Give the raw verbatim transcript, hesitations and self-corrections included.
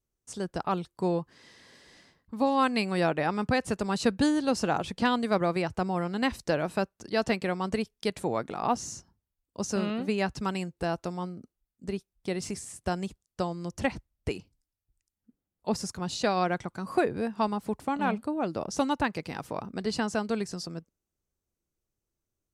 lite alkovarning och gör det. Men på ett sätt om man kör bil och sådär så kan det ju vara bra att veta morgonen efter. Då, för att jag tänker om man dricker två glas och så mm. vet man inte att om man dricker i sista nitton och trettio och så ska man köra klockan sju, har man fortfarande mm. alkohol då? Sådana tankar kan jag få. Men det känns ändå liksom som ett